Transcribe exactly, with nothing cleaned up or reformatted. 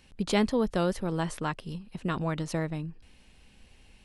Be gentle with those who are less lucky, if not more deserving.